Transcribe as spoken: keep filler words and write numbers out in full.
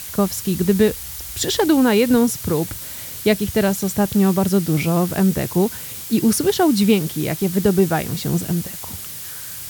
Kowski, gdyby przyszedł na jedną z prób, jakich teraz ostatnio bardzo dużo w em deku, i usłyszał dźwięki, jakie wydobywają się z em deku?